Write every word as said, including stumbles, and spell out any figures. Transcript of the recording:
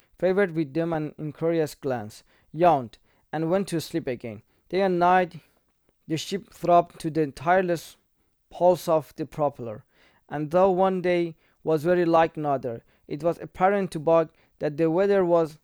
favored with them an incurious glance, yawned, and went to sleep again. Day and night the ship throbbed to the tireless pulse of the propeller, and though one day was very like another, it was apparent to Bogue that the weather was